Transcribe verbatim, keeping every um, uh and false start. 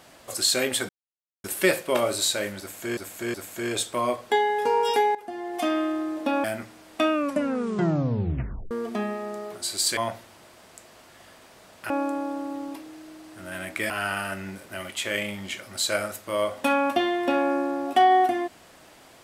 the same. So the fifth bar is the same as the first, the first, the first bar. And that's the sixth bar. And then again, and then we change on the seventh bar.